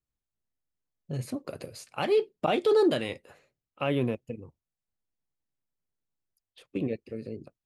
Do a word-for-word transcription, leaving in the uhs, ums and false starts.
えそっか、でもあれ、バイトなんだね。ああいうのやってるの。職員がやってるわけじゃないんだ。